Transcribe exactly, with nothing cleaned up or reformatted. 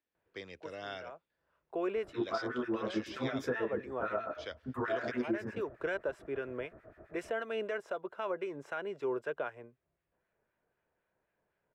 penetrar कोयले जी las estructuras sociales. O sea, Bharat जी उपग्रह तस्वीरुनि में ॾिसण में ईंदड़ सभ खां वॾी इंसानी जोड़जक आहिनि।